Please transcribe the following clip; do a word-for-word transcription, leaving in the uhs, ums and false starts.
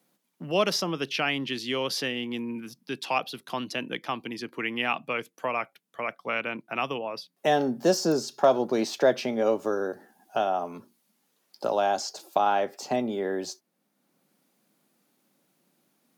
what are some of the changes you're seeing in the, the types of content that companies are putting out, both product, product-led and, and otherwise? And this is probably stretching over um, the last five, ten years.